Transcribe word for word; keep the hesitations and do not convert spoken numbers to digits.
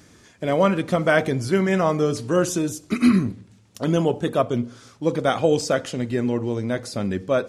And I wanted to come back and zoom in on those verses, and then we'll pick up and look at that whole section again, Lord willing, next Sunday. But